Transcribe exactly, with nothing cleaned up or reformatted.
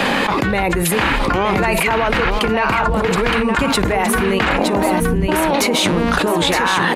magazine. Like how I look in the apple green. Get your Vaseline, get your Vaseline, some tissue and close your eyes.